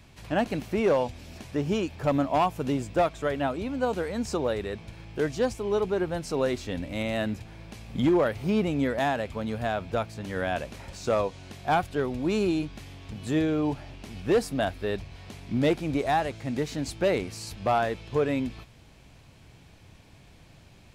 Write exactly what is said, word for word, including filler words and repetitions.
And I can feel the heat coming off of these ducts right now. Even though they're insulated, they're just a little bit of insulation, and you are heating your attic when you have ducts in your attic. So after we do this method, making the attic conditioned space by putting